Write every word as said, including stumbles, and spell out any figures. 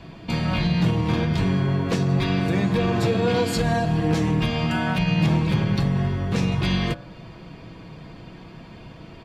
Think I'm just happy.